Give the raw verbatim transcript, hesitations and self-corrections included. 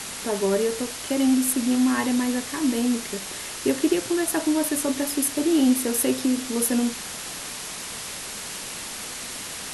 agora e eu tô querendo seguir uma área mais acadêmica. E eu queria conversar com você sobre a sua experiência. Eu sei que você não